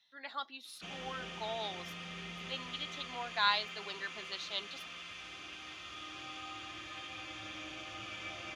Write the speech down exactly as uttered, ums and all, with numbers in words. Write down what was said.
to help you score goals. They need to take more guys, the winger position. Just